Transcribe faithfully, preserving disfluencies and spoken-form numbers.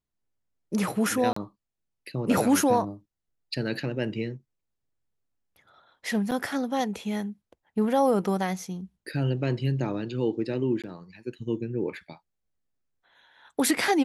你胡说，怎么样？看我你打给胡说。好看吗？站那看了半天，什么叫看了半天？你不知道我有多担心。看了半天，打完之后回家路上，你还在偷偷跟着我是吧？我是看你